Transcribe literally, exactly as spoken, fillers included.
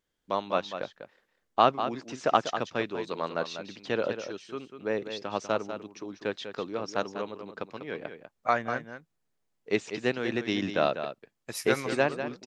Bambaşka. Bambaşka. Abi, Abi ultisi aç kapaydı o zamanlar. Şimdi bir kere açıyorsun ve işte hasar vurdukça ulti açık kalıyor. Hasar vuramadı mı kapanıyor ya. Aynen. Eskiden, Eskiden öyle değildi abi. abi. Eskiden, Eskiden ulti,